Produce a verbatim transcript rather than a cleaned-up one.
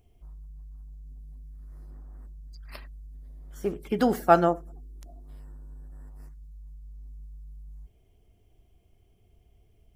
Si, si tuffano.